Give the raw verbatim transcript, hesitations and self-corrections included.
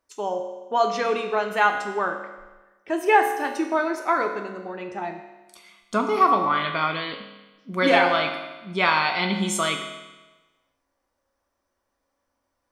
full while Jody runs out to work. Because yes, tattoo parlors are open in the morning time. Don't they have a line about it? Where yeah. they're like, yeah, and he's like,